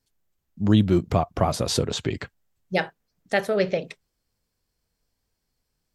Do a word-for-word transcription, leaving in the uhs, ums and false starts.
reboot po- process, so to speak. Yep. That's what we think.